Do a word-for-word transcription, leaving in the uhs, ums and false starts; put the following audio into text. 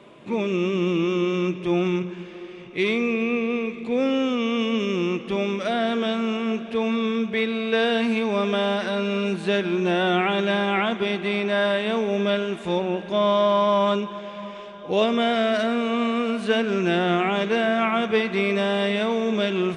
كنتم إن كنتم آمنتم بالله وما أنزلنا على عبدنا يوم الفرقان وما أنزلنا على عبدنا يوم الفرقان